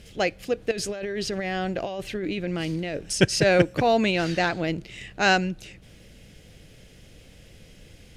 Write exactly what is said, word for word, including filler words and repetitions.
like flip those letters around all through even my notes. So call me on that one. Um,